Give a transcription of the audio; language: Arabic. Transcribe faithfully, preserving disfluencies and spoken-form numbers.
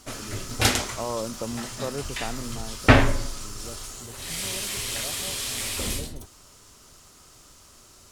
اه انت مضطر تتعامل معاه بالظبط. بس هو برضه بصراحة لازم